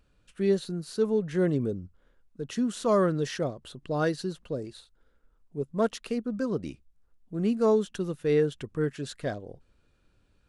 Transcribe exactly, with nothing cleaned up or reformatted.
industrious and civil journeyman, the true czar in the shop supplies his place with much capability when he goes to the fairs to purchase cattle.